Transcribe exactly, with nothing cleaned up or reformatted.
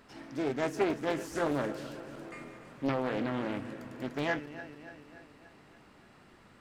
Dude, that's it. That's so much. No way, no way. You think?